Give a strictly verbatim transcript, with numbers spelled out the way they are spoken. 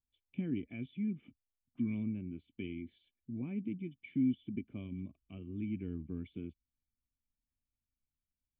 Harry, as you've grown in the space, why did you choose to become a leader versus